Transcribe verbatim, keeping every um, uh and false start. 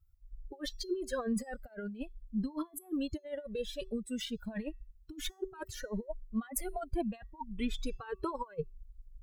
পশ্চিমী ঝঞ্ঝার কারণে দু হাজার মিটারেরও বেশি উঁচু শিখরে তুষারপাত সহ মাঝে মধ্যে ব্যাপক বৃষ্টিপাতও হয়।